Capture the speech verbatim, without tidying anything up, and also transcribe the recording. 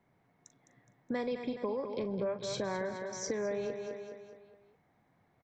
Many people in Berkshire, Surrey.